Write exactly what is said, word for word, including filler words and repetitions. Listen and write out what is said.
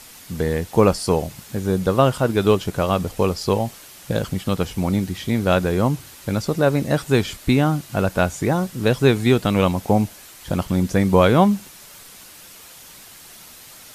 בכל עשור. איזה דבר אחד גדול שקרה בכל עשור, בערך משנות ה-שמונים תשעים ועד היום, לנסות להבין איך זה השפיע על התעשייה, ואיך זה הביא אותנו למקום שאנחנו נמצאים בו היום.